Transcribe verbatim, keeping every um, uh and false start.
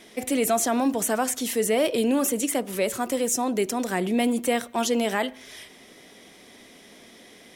contacté les anciens membres pour savoir ce qu'ils faisaient et nous on s'est dit que ça pouvait être intéressant d'étendre à l'humanitaire en général.